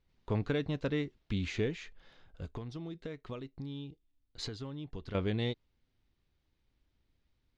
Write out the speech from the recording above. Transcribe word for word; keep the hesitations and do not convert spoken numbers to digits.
Konkrétně tady píšeš, konzumujte kvalitní sezónní potraviny.